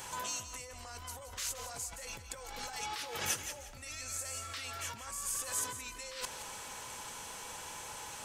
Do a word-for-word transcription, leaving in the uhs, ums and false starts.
Ether in my throat, so I stay dope like coke. Niggas ain't think my success will be there.